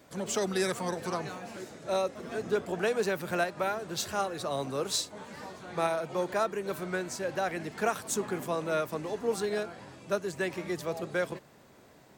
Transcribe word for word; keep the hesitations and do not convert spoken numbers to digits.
Van op zo'n leren van Rotterdam? Uh, de problemen zijn vergelijkbaar, de schaal is anders. Maar het bij elkaar brengen van mensen, daarin de kracht zoeken van, uh, van de oplossingen, dat is denk ik iets wat we bergop